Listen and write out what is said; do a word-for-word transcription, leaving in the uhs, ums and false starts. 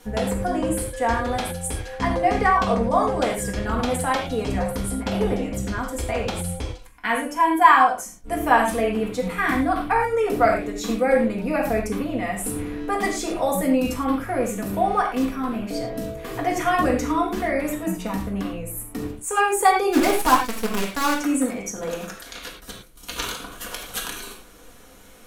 There's police, journalists, and no doubt a long list of anonymous I P addresses and aliens from outer space. As it turns out, the First Lady of Japan not only wrote that she rode in a U F O to Venus, but that she also knew Tom Cruise in a former incarnation, at a time when Tom Cruise was Japanese. So I'm sending this letter to the authorities in Italy.